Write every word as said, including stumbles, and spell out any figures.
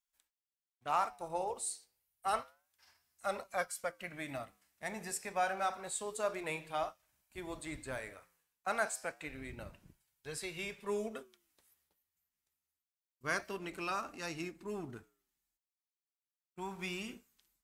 Dark horse अन unexpected winner, यानी जिसके बारे में आपने सोचा भी नहीं था कि वो जीत जाएगा, अनएक्सपेक्टेड विनर। जैसे ही प्रूव्ड, वह तो निकला, या ही प्रूव्ड टू बी